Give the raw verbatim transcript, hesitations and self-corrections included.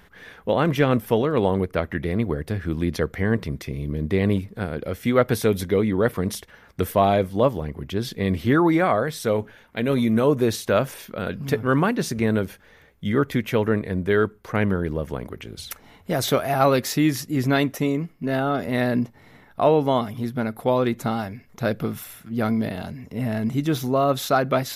Well, I'm John Fuller, along with Doctor Danny Huerta, who leads our parenting team. And Danny, uh, a few episodes ago, you referenced the five love languages, and here we are. So I know you know this stuff. Uh, t- remind us again of your two children and their primary love languages. Yeah, so Alex, he's he's nineteen now, and all along he's been a quality time type of young man, and he just loves side by